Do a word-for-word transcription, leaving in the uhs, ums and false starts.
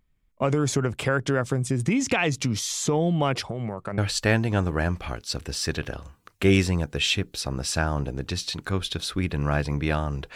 other sort of character references. These guys do so much homework on. They're standing on the ramparts of the citadel, gazing at the ships on the Sound and the distant coast of Sweden rising beyond,